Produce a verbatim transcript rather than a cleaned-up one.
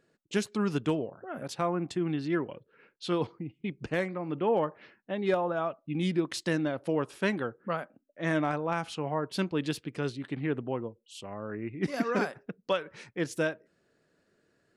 just through the door. Right. That's how in tune his ear was. So he banged on the door and yelled out, "You need to extend that fourth finger." Right. And I laughed so hard simply just because you can hear the boy go, "Sorry." Yeah, right. But it's that